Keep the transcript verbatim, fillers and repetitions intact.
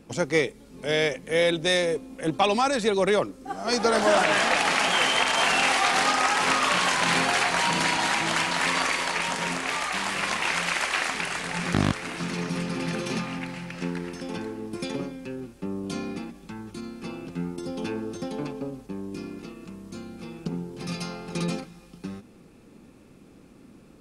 O sea que eh, el de el Palomares y el Gorrión. Ahí tenemos...